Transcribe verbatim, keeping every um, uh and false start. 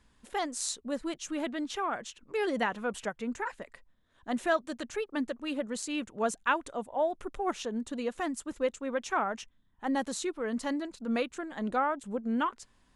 offence with which we had been charged, merely that of obstructing traffic, and felt that the treatment that we had received was out of all proportion to the offence with which we were charged, and that the superintendent, the matron, and guards would not